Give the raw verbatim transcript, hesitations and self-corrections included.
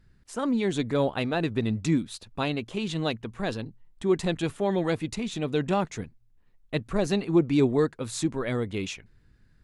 Some years ago, I might have been induced, by an occasion like the present, to attempt a formal refutation of their doctrine. At present, it would be a work of supererogation.